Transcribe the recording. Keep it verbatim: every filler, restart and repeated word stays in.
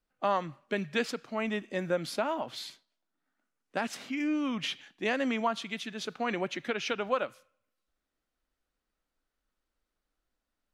um, been disappointed in themselves. That's huge. The enemy wants to get you disappointed, what you could have, should have, would have.